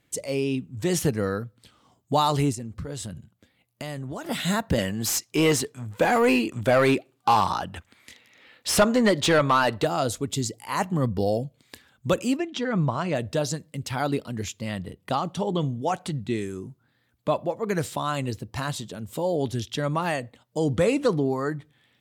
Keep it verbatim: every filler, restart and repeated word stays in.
a visitor while he's in prison. And what happens is very, very odd. Something that Jeremiah does, which is admirable, but even Jeremiah doesn't entirely understand it. God told him what to do, but what we're going to find as the passage unfolds is Jeremiah obeyed the Lord